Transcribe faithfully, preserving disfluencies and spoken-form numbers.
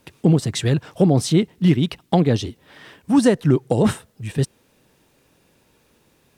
homosexuel, romancier, lyrique, engagé. Vous êtes le off du festival.